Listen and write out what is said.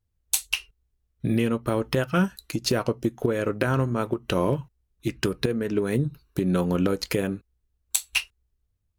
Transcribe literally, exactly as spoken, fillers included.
Nino pa oteka kicako pi kwero dano ma guto i tute me lweny pi nongo loc ken.